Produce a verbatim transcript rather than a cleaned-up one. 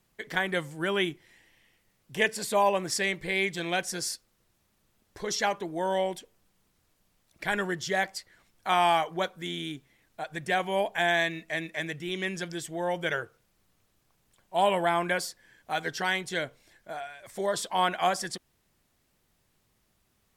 kind of really gets us all on the same page and lets us push out the world, kind of reject uh, what the uh, the devil and, and, and the demons of this world that are all around us, uh, they're trying to uh, force on us. It's